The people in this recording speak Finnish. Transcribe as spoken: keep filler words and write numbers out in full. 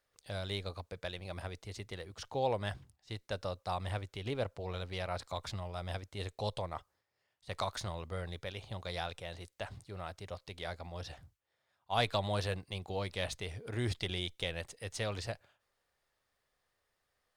liigakappipeli, minkä me hävittiin Citylle yksi kolme. Sitten tota, me hävittiin Liverpoolille vierais kaksi nolla ja me hävittiin se kotona se kaksi nolla Burnley-peli, jonka jälkeen sitten United ottikin aikamoisen, aikamoisen niin kuin oikeasti ryhtiliikkeen, että et se oli se